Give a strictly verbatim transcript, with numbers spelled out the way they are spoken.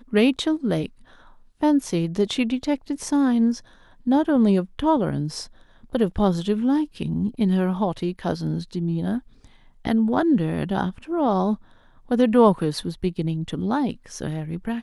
Rachel Lake fancied that she detected signs not only of tolerance, but of positive liking in her haughty cousin's demeanour, and wondered, after all, whether Dorcas was beginning to like Sir Harry Bracton.